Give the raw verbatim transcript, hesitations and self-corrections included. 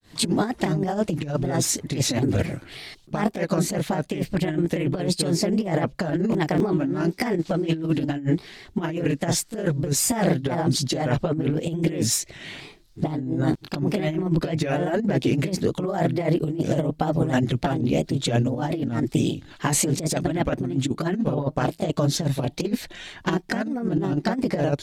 Jumat tanggal tiga belas Desember. Partai Konservatif Perdana Menteri Boris Johnson diharapkan akan memenangkan pemilu dengan mayoritas terbesar dalam sejarah pemilu Inggris. Dan kemungkinan membuka jalan bagi Inggris untuk keluar dari Uni Eropa bulan depan, yaitu Januari nanti. Hasil jajak pendapat menunjukkan bahwa Partai Konservatif akan memenangkan tiga ratus